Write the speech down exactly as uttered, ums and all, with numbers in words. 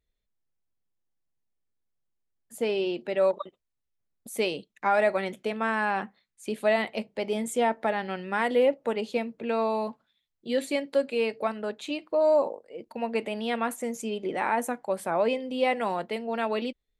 Sí, pero con- sí, ahora con el tema, si fueran experiencias paranormales, por ejemplo, yo siento que cuando chico eh, como que tenía más sensibilidad a esas cosas. Hoy en día no, tengo una abuelita.